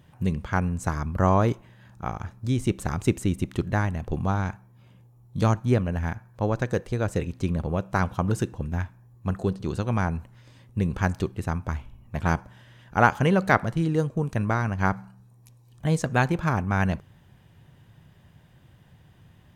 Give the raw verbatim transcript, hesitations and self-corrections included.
หนึ่งพันสามร้อยยี่สิบ สามสิบ สี่สิบจุดได้เนี่ยผมว่ายอดเยี่ยมแล้วนะฮะเพราะว่าถ้าเกิดเทียบกับเศรษฐกิจจริงเนี่ยผมว่าตามความรู้สึกผมนะมันควรจะอยู่สักประมาณ หนึ่งพัน จุดด้วยซ้ำไปนะครับเอาละคราวนี้เรากลับมาที่เรื่องหุ้นกันบ้างนะครับในสัปดาห์ที่ผ่านมาเนี่ย